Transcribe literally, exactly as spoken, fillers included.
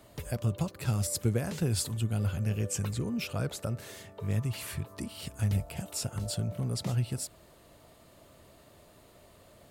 Apple Podcasts bewertest und sogar noch eine Rezension schreibst, dann werde ich für dich eine Kerze anzünden und das mache ich jetzt